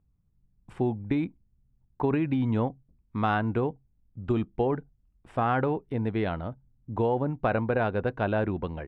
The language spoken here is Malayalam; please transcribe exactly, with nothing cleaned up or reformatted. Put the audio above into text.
ഫുഗ്ഡി, കൊറിഡീഞ്ഞോ, മാൻഡോ, ദുൽപോഡ്, ഫാഡോ എന്നിവയാണ് ഗോവൻ പരമ്പരാഗത കലാരൂപങ്ങൾ.